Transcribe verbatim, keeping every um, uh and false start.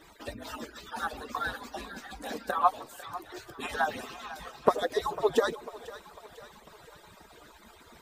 el trabajo de la vida. Para aquellos muchachos